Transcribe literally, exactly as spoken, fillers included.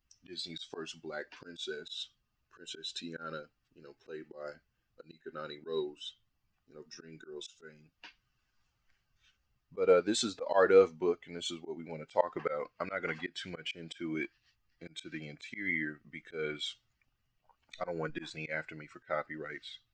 Disney's first black princess, Princess Tiana, you know, played by Anika Noni Rose, you know, Dreamgirls fame. But uh, this is the Art of book, and this is what we want to talk about. I'm not going to get too much into it, into the interior, because I don't want Disney after me for copyrights.